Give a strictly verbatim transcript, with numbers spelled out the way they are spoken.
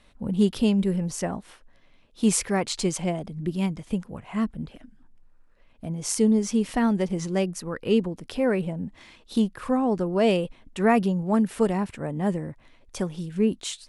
When he came to himself, he scratched his head and began to think what happened him. And as soon as he found that his legs were able to carry him, he crawled away, dragging one foot after another, till he reached